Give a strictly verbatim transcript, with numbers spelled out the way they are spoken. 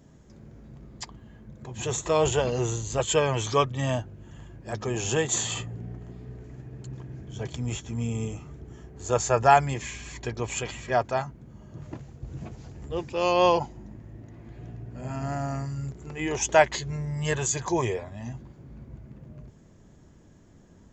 Poprzez to, że zacząłem zgodnie jakoś żyć z jakimiś tymi zasadami tego wszechświata, no to yy, już tak nie ryzykuję, nie?